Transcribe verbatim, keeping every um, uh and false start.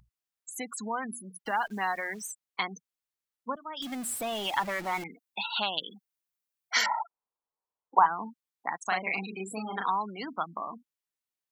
Six one since that matters. And what do I even say other than, hey? Well, that's why they're introducing an all-new Bumble.